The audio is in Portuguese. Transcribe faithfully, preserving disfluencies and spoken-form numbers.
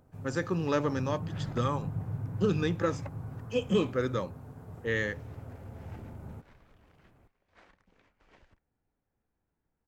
Mas é que eu não levo a menor aptidão, nem pra... Perdão. É...